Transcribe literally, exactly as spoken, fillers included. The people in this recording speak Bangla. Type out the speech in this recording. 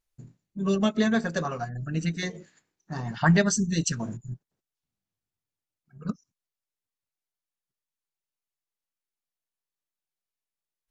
নর্মাল প্লেয়াররা খেলতে ভালো লাগে না, মানে নিজেকে হান্ড্রেড পার্সেন্ট দিতে ইচ্ছে করে।